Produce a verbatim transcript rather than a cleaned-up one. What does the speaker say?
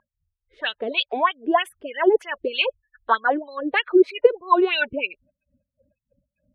সকালে এক গ্লাস কেরালা চা পেলে আমার মনটা খুশিতে ভরে ওঠে।